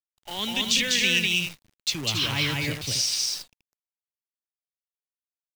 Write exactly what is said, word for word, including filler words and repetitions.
on the, on the journey, journey to a, to higher, a higher place. place.